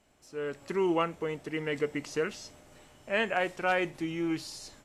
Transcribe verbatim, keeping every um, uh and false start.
It's a true one point three megapixels, and I tried to use